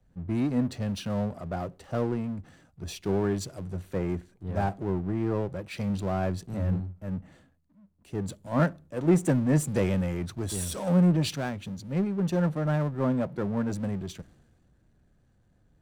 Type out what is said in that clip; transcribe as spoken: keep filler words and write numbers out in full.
Be intentional about telling the stories of the faith yeah. that were real, that changed lives, mm-hmm. and and kids aren't, at least in this day and age, with yeah. so many distractions. Maybe when Jennifer and I were growing up, there weren't as many distractions.